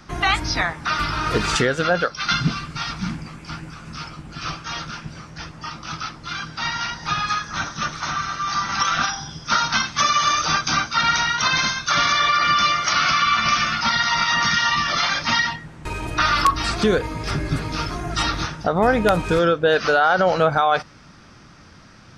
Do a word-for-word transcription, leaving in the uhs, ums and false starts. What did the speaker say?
Adventure. It's Cheers Adventure. Let's do it. I've already gone through it a bit, but I don't know how I